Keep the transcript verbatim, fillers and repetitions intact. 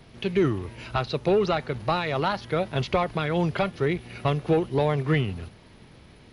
to do. I suppose I could buy Alaska and start my own country, unquote Lauren Green.